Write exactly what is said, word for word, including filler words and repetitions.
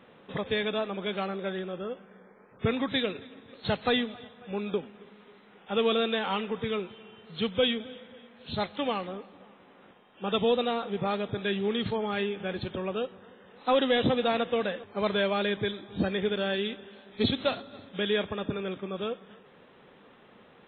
പ്രത്യേകത നമുക്ക് കാണാൻ കഴിയുന്നത് പെൺകുട്ടികൾ ചട്ടയും മുണ്ടും അതുപോലെ തന്നെ ആൺകുട്ടികൾ ജുബ്ബയും ഷർട്ടുമാണ് മതബോധന വിഭാഗത്തിന്റെ യൂണിഫോമായി ധരിച്ചിട്ടുള്ളത്. ആ ഒരു വേഷവിധാനത്തോടെ അവർ ദേവാലയത്തിൽ സന്നിഹിതരായി വിശുദ്ധ ബലിയർപ്പണത്തിന് നിൽക്കുന്നത്